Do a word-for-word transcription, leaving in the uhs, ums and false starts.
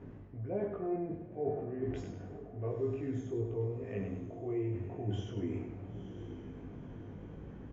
Blackcurrant pork ribs, barbecue sotong and kueh kosui.